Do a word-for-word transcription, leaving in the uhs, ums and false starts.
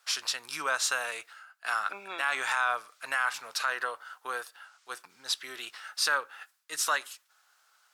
Washington, U S A. Uh, mm-hmm. Now you have a national title with with Miss Beauty. So it's like